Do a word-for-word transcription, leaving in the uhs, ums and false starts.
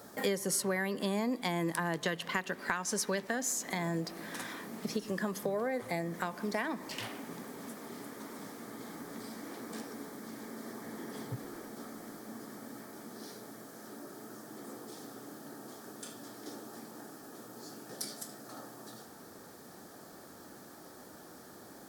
is the swearing in, and uh, Judge Patrick Krause is with us, and if he can come forward, and I'll come down.